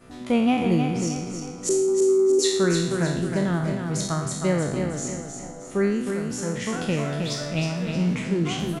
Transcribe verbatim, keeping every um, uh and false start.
They at least free from economic responsibilities, free from social cares and intrusion.